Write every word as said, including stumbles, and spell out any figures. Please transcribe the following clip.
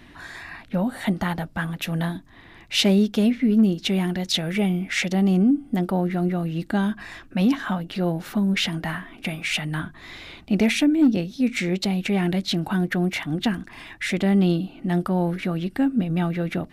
有很大的帮助呢？谁给予你这样的责任，使得您能够拥有一个美好又丰盛的人生呢？你的生命也一直在这样的情况中成长，使得你能够有一个美妙又有